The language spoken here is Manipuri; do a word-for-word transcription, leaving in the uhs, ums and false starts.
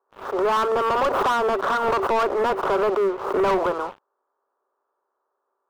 ꯌꯥꯝꯅ ꯃꯃꯨꯠ ꯇꯥꯅ ꯈꯪꯕ ꯄꯣꯠ ꯅꯠꯇ꯭ꯔꯒꯗꯤ ꯂꯧꯒꯅꯨ꯫